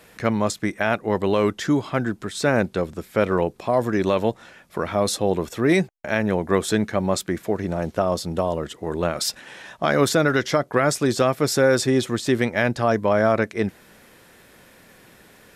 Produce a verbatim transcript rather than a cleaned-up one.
Income must be at or below two hundred percent of the federal poverty level. For a household of three, annual gross income must be forty-nine thousand dollars or less. Iowa Senator Chuck Grassley's office says he's receiving antibiotic in